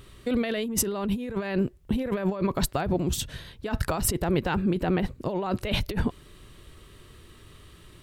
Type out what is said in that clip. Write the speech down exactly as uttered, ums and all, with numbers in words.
Kyllä meillä ihmisillä on hirveän, hirveän voimakas taipumus jatkaa sitä, mitä, mitä me ollaan tehty.